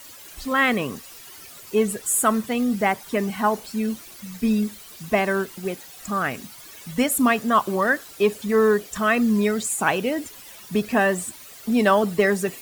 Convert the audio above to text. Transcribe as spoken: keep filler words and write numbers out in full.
planning is something that can help you be better with time. This might not work if you're time nearsighted because, you know, there's a